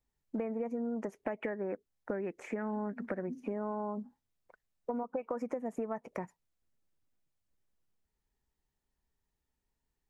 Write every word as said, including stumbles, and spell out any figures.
vendría siendo un despacho de proyección, supervisión, como que cositas así básicas.